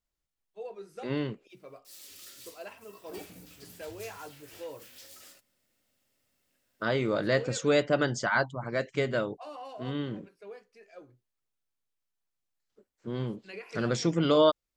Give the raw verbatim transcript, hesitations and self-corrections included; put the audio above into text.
هو بالظبط الكيفه بقى تبقى لحم الخروف متسويه على البخار. ايوه، لا تسويه ثماني ساعات وحاجات كده و... اه اه اه متسويه كتير قوي. امم انا بشوف اللي هو